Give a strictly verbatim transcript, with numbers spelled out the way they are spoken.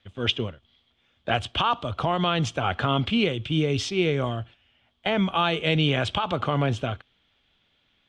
your first order. That's Papa Carmines dot com, P A P A C A R M I N E S, Papa Carmines dot com.